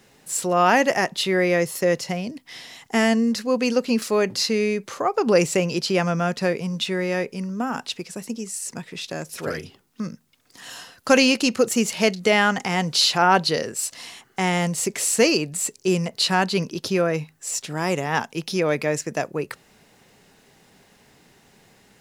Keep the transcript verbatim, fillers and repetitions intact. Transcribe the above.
slide at Juryo thirteen, and we'll be looking forward to probably seeing Ichi Yamamoto in Juryo in March, because I think he's Makushita three. three. Hmm. Koriyuki puts his head down and charges and succeeds in charging Ikkyoi straight out. Ikkyoi goes with that weak